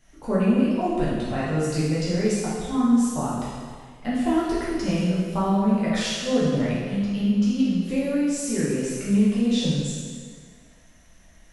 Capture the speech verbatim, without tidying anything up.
accordingly opened by those dignitaries upon the spot, and found to contain the following extraordinary and indeed very serious communications.